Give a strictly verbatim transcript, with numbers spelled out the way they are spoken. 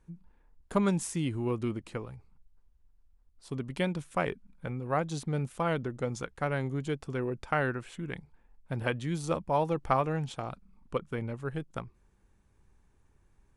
Come and see who will do the killing." So they began to fight, and the Raja's men fired their guns at Kara and Guja till they were tired of shooting, and had used up all their powder and shot, but they never hit them.